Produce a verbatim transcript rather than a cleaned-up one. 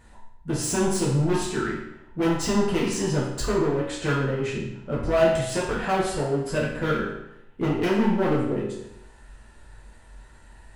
The sense of mystery when ten cases of total extermination applied to separate households had occurred, in every one of which